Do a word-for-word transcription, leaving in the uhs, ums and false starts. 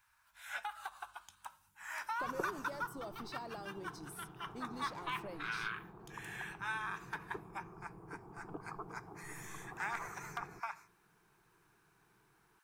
Cameroon get two official languages, English and French.